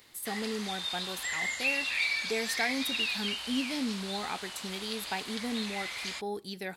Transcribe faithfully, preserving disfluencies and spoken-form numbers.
so many more bundles out there, there's starting to become even more opportunities by even more people either